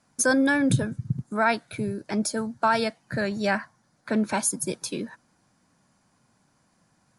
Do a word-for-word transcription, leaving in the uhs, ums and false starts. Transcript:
It was unknown to Raikou until Byakuya confesses it to her.